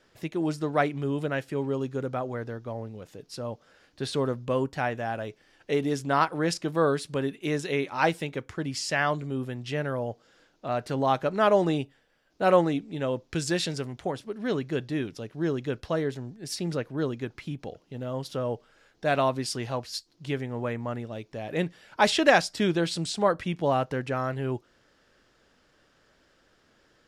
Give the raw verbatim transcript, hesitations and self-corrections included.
I think it was the right move, and I feel really good about where they're going with it. So to sort of bow tie that, I it is not risk averse, but it is a I think a pretty sound move in general uh, to lock up not only not only you know positions of importance, but really good dudes, like really good players, and it seems like really good people, you know. So that obviously helps giving away money like that. And I should ask too, there's some smart people out there, John, who